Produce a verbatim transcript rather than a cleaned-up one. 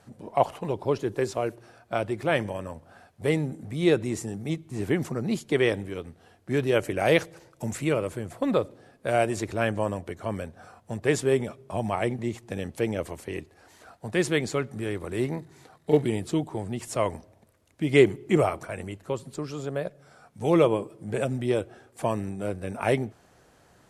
achthundert kostet deshalb äh, die Kleinwarnung. Wenn wir diesen, diese fünfhundert nicht gewähren würden, würde er vielleicht um vierhundert oder fünfhundert äh, diese Kleinwarnung bekommen. Und deswegen haben wir eigentlich den Empfänger verfehlt. Und deswegen sollten wir überlegen, ob wir in Zukunft nicht sagen, wir geben überhaupt keine Mietkostenzuschüsse mehr, wohl aber werden wir von äh, den Eigen